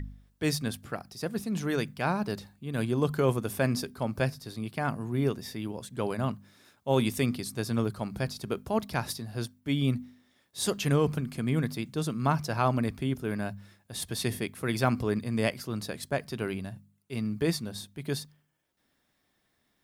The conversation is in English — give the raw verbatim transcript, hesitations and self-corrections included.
business practice, everything's really guarded. You know, you look over the fence at competitors and you can't really see what's going on. All you think is there's another competitor. But podcasting has been such an open community. It doesn't matter how many people are in a, a specific, for example, in, in the excellence expected arena in business, because